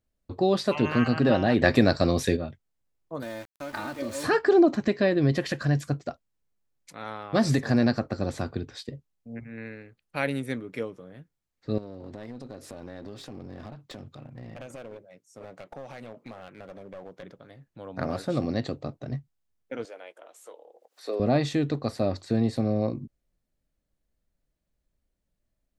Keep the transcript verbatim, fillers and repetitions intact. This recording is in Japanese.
旅行したという感覚ではないだけな可能性がある。そうね。あと、サークルの建て替えでめちゃくちゃ金使ってた。あマジで金なかったから、サークルとして。うん。代わりに全部受けようとね。そう、代表とかさね、どうしてもね、払っちゃうからね。払わざるを得ない。そう、なんか後輩に、まあ、なんかノルマおごったりとかね。もろもろあ、まあ、そういうのもね、ちょっとあったね。ゼロじゃないから、そう。そう、来週とかさ、普通にその、